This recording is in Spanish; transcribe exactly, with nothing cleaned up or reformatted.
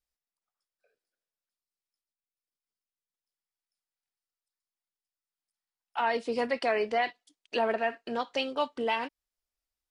Ay, fíjate que ahorita, la verdad, no tengo plan